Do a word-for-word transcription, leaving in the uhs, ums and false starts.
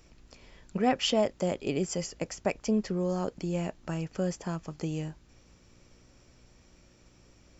grab shared that IT is expecting to roll out the app by first half of the year